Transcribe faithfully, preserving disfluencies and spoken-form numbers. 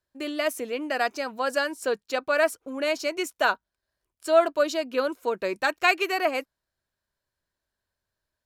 दिल्ल्या सिलिंडराचें वजन सदचे परस उणेंशें दिसता. चड पयशे घेवन फटयतात काय कितें रे हे?